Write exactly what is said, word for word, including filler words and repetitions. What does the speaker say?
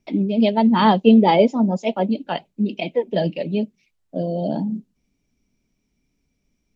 những cái văn hóa ở phim đấy, xong nó sẽ có những cái những cái tư tưởng kiểu như ờ,